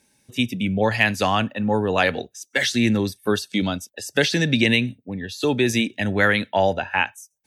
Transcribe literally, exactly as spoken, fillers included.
to be more hands-on and more reliable, especially in those first few months, especially in the beginning when you're so busy and wearing all the hats.